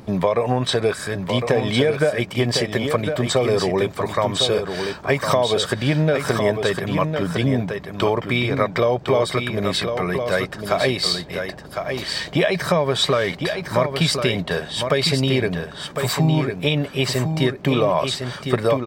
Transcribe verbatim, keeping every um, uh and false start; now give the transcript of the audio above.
waarin ons 'n gedetailleerde uiteensetting van die Toensale Rolprogramme se uitgawes gedurende geleentheid in Matloding dorpie Radlau plaaslike munisipaliteit geëis het. Die uitgawes sluit markiestente, spysenering, vervoer en S en T toelaas vir